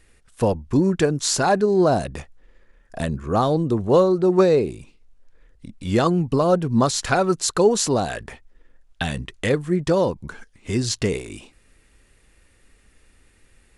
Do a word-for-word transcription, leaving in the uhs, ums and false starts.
for boot and saddle, lad, and round the world away. Young blood must have its course, lad, and every dog his day.